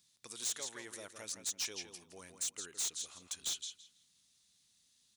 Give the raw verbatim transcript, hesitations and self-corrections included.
but the discovery of their presence chilled the buoyant spirits of the hunters.